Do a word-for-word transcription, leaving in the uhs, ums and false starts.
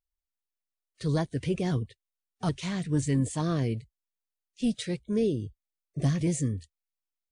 To let the pig out. A cat was inside. He tricked me. That isn't.